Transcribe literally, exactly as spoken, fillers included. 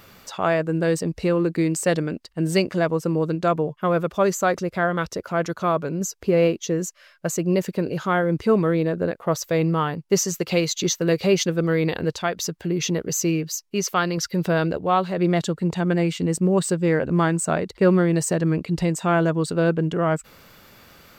It's higher than those in Peel Lagoon sediment, and zinc levels are more than double. However, polycyclic aromatic hydrocarbons, P A Hs, are significantly higher in Peel Marina than at Crossvane Mine. This is the case due to the location of the marina and the types of pollution it receives. These findings confirm that while heavy metal contamination is more severe at the mine site, Peel Marina sediment contains higher levels of urban-derived